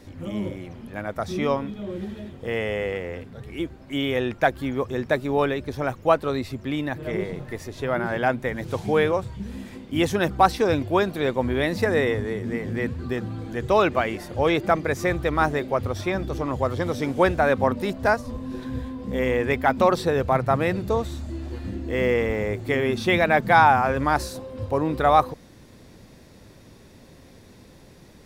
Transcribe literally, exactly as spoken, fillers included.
y la natación eh, y, y el taqui, el taqui volley, que son las cuatro disciplinas que, que se llevan adelante en estos Juegos. Y es un espacio de encuentro y de convivencia de, de, de, de, de, de todo el país. Hoy están presentes más de cuatrocientos, son unos cuatrocientos cincuenta deportistas eh, de catorce departamentos eh, que llegan acá además por un trabajo